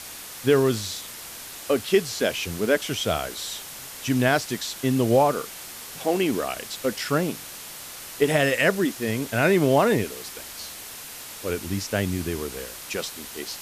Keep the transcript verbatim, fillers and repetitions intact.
there was a kids session with exercise, gymnastics in the water, pony rides, a train. It had everything, and I didn't even want any of those things. But at least I knew they were there, just in case